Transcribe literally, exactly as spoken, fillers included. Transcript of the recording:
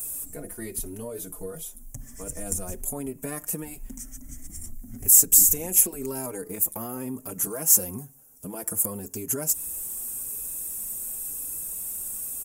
Going to create some noise, of course, but as I point it back to me, it's substantially louder if I'm addressing the microphone at the address.